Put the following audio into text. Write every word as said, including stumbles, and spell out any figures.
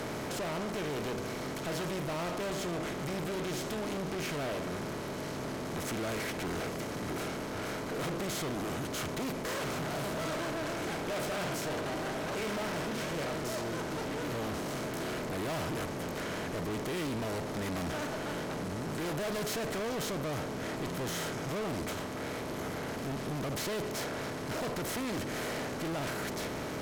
vorangeredet. Also wie war der so? Wie würdest du ihn beschreiben? Vielleicht äh, ein bisschen zu dick. Das also, immer ein Scherz. Naja, er, er wollte eh immer abnehmen. Wir waren nicht sehr groß, aber etwas rund. Und, und am Set hat er viel gelacht.